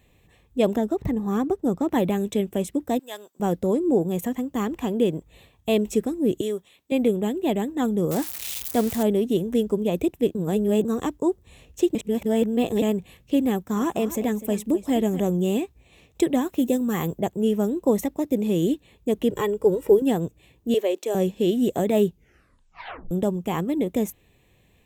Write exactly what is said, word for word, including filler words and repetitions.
Giọng ca gốc Thanh Hóa bất ngờ có bài đăng trên Facebook cá nhân vào tối muộn ngày sáu tháng tám khẳng định em chưa có người yêu nên đừng đoán già đoán non nữa. Đồng thời nữ diễn viên cũng giải thích việc ngồi nhuê ngón áp út. Chiếc nhuê mẹ khi nào có em sẽ đăng Facebook khoe rần rần nhé. Trước đó khi dân mạng đặt nghi vấn cô sắp có tin hỷ, Nhật Kim Anh cũng phủ nhận. Gì vậy trời, hỷ gì ở đây? Đồng cảm với nữ ca sĩ.